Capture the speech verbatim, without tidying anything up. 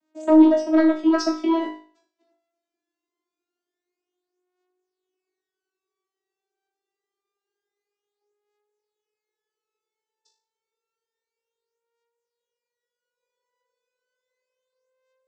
Sonidos de la filosofía.